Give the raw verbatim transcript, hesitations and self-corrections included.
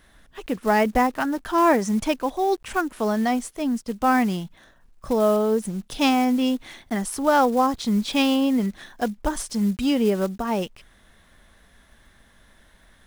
I could ride back on the cars and take a whole trunk full of nice things to Barney. Clothes and candy and a swell watch and chain and a bustin' beauty of a bike.